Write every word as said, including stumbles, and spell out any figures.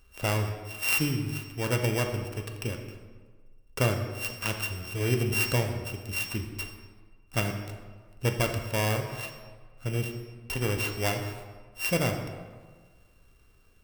Found seize whatever weapons they could get. Guns, axes, or even stones if you speak. And, led by Tavares and his pitiless wife, set out.